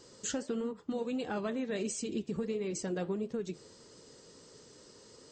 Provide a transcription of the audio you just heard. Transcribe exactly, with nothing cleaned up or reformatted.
شصت و نه معاون اول رئیس اتحاد نویسندگان تاجیک